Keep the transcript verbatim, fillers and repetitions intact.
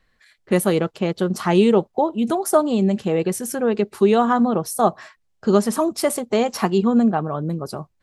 그래서 이렇게 좀 자유롭고 유동성이 있는 계획을 스스로에게 부여함으로써 그것을 성취했을 때 자기 효능감을 얻는 거죠.